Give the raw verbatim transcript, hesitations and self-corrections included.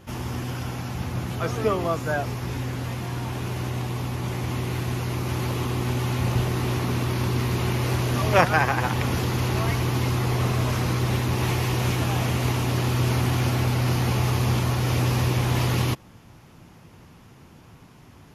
I still love that.